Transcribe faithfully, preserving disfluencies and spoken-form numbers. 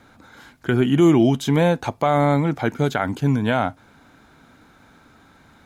그래서 일요일 오후쯤에 답방을 발표하지 않겠느냐.